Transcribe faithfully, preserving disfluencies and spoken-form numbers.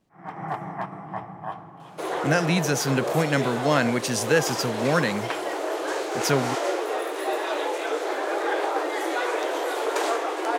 And that leads us into point number one, which is this. It's a warning. It's a